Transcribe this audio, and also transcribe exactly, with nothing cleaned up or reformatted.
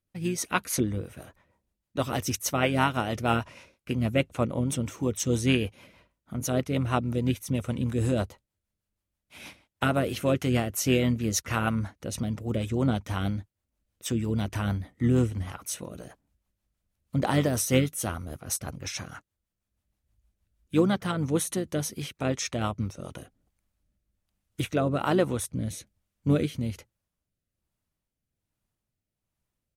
Er hieß Axel Löwe. Doch als ich zwei Jahre alt war, ging er weg von uns und fuhr zur See, und seitdem haben wir nichts mehr von ihm gehört. Aber ich wollte ja erzählen, wie es kam, dass mein Bruder Jonathan zu Jonathan Löwenherz wurde. Und all das Seltsame, was dann geschah. Jonathan wusste, dass ich bald sterben würde. Ich glaube, alle wussten es, nur ich nicht.